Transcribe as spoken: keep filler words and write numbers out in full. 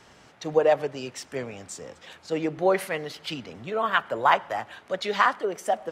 to whatever the experience is. So your boyfriend is cheating. You don't have to like that, but you have to accept the